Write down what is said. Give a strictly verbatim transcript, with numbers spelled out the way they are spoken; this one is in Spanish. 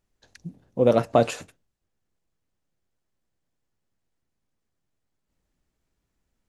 o de gazpacho.